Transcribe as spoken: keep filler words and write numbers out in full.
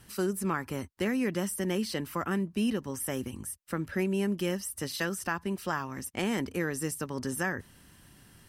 Foods Market. They're your destination for unbeatable savings, from premium gifts to show-stopping flowers and irresistible dessert.